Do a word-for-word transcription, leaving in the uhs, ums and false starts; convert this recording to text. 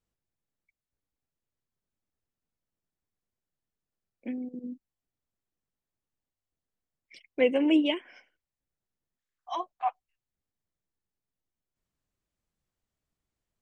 Ừm, về zombie á. Ồ, có,